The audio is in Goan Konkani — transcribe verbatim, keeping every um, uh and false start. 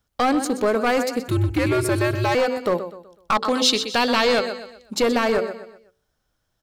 अनसुपरवायज्ड हितून गेलो जाल्यार लायक तो, आपूण शिकता लायक, जे लायक.